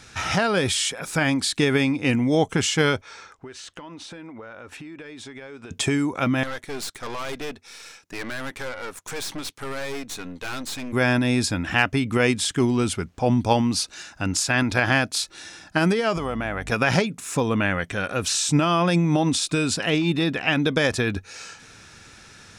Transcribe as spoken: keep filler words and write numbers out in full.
Hellish Thanksgiving in Waukesha, Wisconsin, where a few days ago the two Americas collided. The America of Christmas parades and dancing grannies and happy grade schoolers with pom-poms and Santa hats, and the other America, the hateful America of snarling monsters aided and abetted